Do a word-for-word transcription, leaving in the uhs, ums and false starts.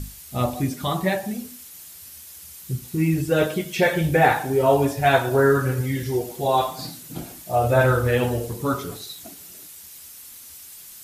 uh, please contact me. And please uh, keep checking back. We always have rare and unusual clocks uh, that are available for purchase.